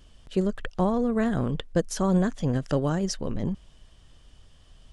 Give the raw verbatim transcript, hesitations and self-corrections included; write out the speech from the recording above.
She looked all around, but saw nothing of the wise woman.